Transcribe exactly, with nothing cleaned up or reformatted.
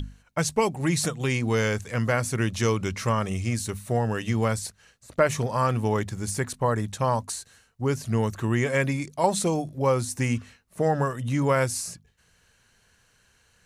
I spoke recently with Ambassador Joe Detrani. He's the former U S Special Envoy to the six-party talks with North Korea, and he also was the former U S